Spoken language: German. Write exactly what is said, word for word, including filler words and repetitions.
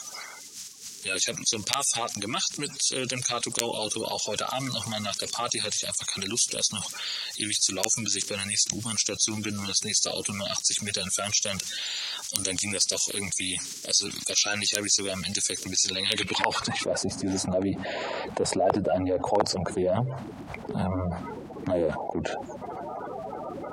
Ja, ich habe so ein paar Fahrten gemacht mit äh, dem Car to Go Auto, auch heute Abend nochmal nach der Party hatte ich einfach keine Lust, erst noch ewig zu laufen, bis ich bei der nächsten U-Bahn-Station bin und das nächste Auto nur achtzig Meter entfernt stand und dann ging das doch irgendwie, also wahrscheinlich habe ich sogar im Endeffekt ein bisschen länger gebraucht, ich weiß nicht, dieses Navi, das leitet einen ja kreuz und quer, ähm, naja, gut.